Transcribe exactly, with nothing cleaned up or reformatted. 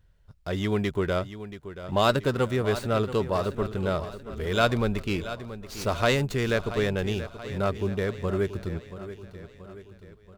అయ్యి ఉండి కూడా మాదక ద్రవ్య వ్యసనాలతో బాధపడుతున్న వేలాది మందికి సహాయం చేయలేకపోయానని నా గుండె బరువెక్కుతుంది.